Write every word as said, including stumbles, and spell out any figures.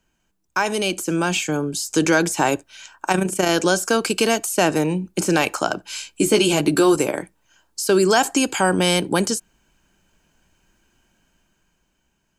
Ivan ate some mushrooms, the drug type. Ivan said, let's go kick it at seven. It's a nightclub. He said he had to go there. So we left the apartment, went to...